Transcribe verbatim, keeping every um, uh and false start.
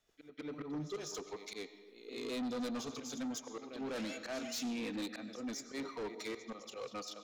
Le, le pregunto esto porque eh, en donde nosotros tenemos cobertura en el Carchi, en el Cantón Espejo, que es nuestro, nuestra